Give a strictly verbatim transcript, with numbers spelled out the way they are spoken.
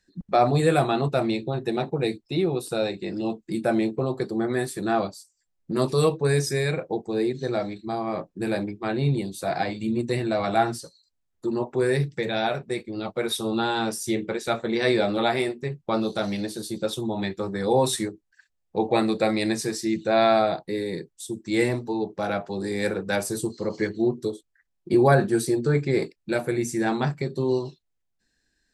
Va muy de la mano también con el tema colectivo, o sea, de que no, y también con lo que tú me mencionabas, no todo puede ser o puede ir de la misma, de la misma línea, o sea, hay límites en la balanza. Tú no puedes esperar de que una persona siempre sea feliz ayudando a la gente cuando también necesita sus momentos de ocio o cuando también necesita eh, su tiempo para poder darse sus propios gustos. Igual, yo siento de que la felicidad más que todo